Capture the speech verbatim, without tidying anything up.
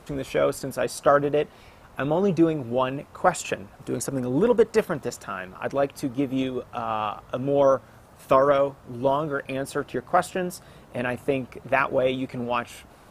the show since I started it. I'm only doing one question. I'm doing something a little bit different this time. I'd like to give you uh, a more thorough, longer answer to your questions, and I think that way you can watch